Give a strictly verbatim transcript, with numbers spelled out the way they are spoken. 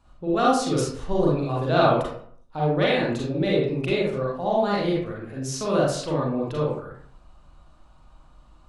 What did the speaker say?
While she was pulling of it out, I ran to the maid and gave her all my apron, and so that storm went over.